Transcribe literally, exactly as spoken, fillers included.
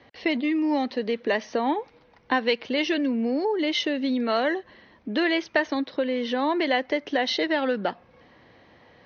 Fais du mou en te déplaçant, avec les genoux mous, les chevilles molles, de l'espace entre les jambes et la tête lâchée vers le bas.